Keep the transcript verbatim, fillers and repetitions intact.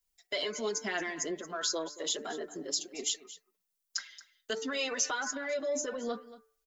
that influence patterns in demersal fish abundance and distribution. The three response variables that we look